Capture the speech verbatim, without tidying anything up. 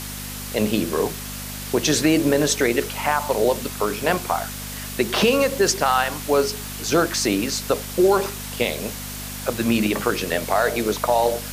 in Hebrew, which is the administrative capital of the Persian Empire. The king at this time was Xerxes, the fourth king of the Medo-Persian Empire. He was called